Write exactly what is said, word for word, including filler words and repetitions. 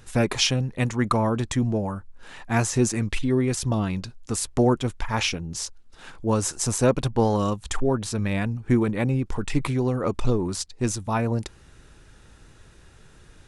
affection, and regard to more, as his imperious mind, the sport of passions, was susceptible of towards a man who in any particular opposed his violent